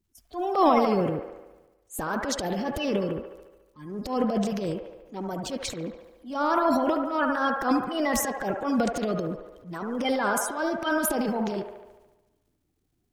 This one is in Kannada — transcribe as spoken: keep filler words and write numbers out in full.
ತುಂಬ ಒಳ್ಳೆಯವರು, ಸಾಕಷ್ಟು ಅರ್ಹತೆ ಇರೋರು. ಅಂಥವ್ರ ಬದಲಿಗೆ ನಮ್ಮ ಅಧ್ಯಕ್ಷರು ಯಾರೋ ಹೊರಗ್ನವ್ರನ್ನ ಕಂಪ್ನಿ ನಡ್ಸಕ್ಕೆ ಕರ್ಕೊಂಡು ಬರ್ತಿರೋದು ನಮಗೆಲ್ಲ ಸ್ವಲ್ಪನೂ ಸರಿ ಹೋಗ್ಲಿಲ್ಲ.